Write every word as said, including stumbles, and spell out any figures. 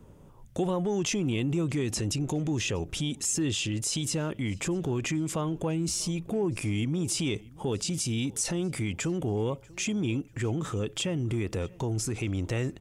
国防部去年六月曾经公布首批四十七家与中国军方关系过于密切或积极参与中国军民融合战略的公司黑名单。